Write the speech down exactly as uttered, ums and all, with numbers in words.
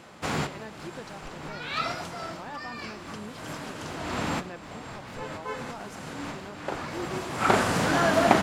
Der Energiebedarf der Welt ist aus erneuerbaren Energien nicht zu decken, denn der Brunnenverbrauch überall so viel